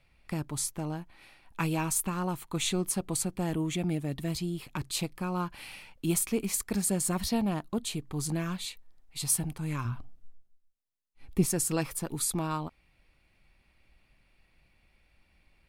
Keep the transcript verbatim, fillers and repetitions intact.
Ké postele a já stála v košilce poseté růžemi ve dveřích a čekala, jestli i skrze zavřené oči poznáš, že jsem to já. Ty ses lehce usmál